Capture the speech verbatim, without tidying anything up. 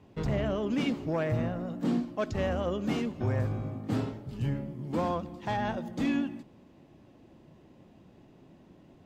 Tell me where or tell me when. You won't have to